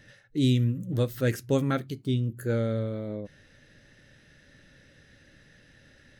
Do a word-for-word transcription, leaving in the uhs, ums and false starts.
И в Explore Marketing